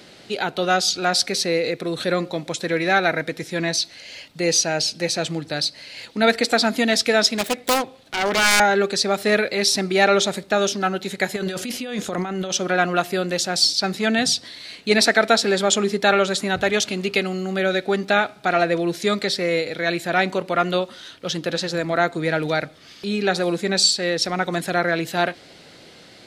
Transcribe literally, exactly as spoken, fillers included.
y a todas las que se produjeron con posterioridad a las repeticiones de esas, de esas multas. Una vez que estas sanciones quedan sin efecto, ahora lo que se va a hacer es enviar a los afectados una notificación de oficio informando sobre la anulación de esas sanciones, y en esa carta se les va a solicitar a los destinatarios que indiquen un número de cuenta para la devolución que se realizará incorporando los intereses de demora que hubiera lugar. Y las devoluciones eh, se van a comenzar a realizar